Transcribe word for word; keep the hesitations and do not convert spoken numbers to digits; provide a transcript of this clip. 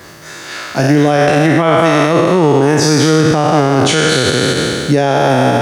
I do like, and you're probably thinking, oh, cool, man, so he's really popular on the church circuit. Yeah,